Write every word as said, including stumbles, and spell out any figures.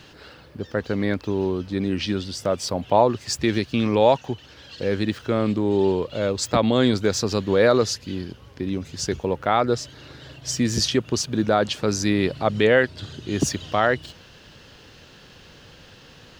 Departamento de Energias do Estado de São Paulo, que esteve aqui em loco, é, verificando é, os tamanhos dessas aduelas que teriam que ser colocadas, se existia a possibilidade de fazer aberto esse parque.